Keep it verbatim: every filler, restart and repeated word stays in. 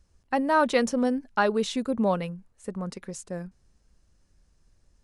"And now, gentlemen, I wish you good morning," said Monte Cristo.